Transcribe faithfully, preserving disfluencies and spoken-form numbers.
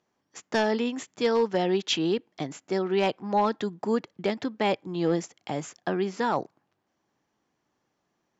Sterling still very cheap and still react more to good than to bad news as a result.